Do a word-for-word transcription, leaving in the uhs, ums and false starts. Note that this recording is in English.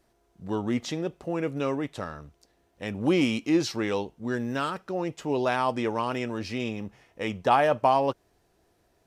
We're reaching the point of no return. And we, Israel, we're not going to allow the Iranian regime a diabolical